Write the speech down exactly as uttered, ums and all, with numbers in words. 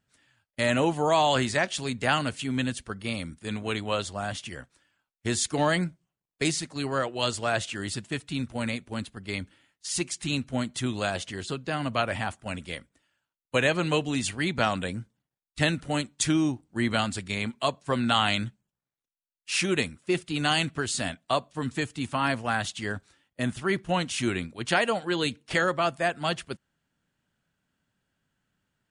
And overall, he's actually down a few minutes per game than what he was last year. His scoring, basically where it was last year. He's at fifteen point eight points per game, sixteen point two last year, so down about a half point a game. But Evan Mobley's rebounding, ten point two rebounds a game, up from nine. Shooting, fifty-nine percent, up from fifty-five last year. And three-point shooting, which I don't really care about that much, but